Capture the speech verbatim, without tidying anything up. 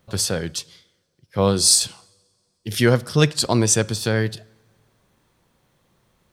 episode, because if you have clicked on this episode